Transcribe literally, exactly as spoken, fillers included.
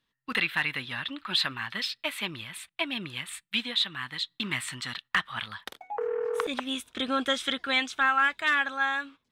O tarifário da Yorn com chamadas, S M S, M M S, videochamadas e Messenger à borla. Serviço de perguntas frequentes, fala a Carla.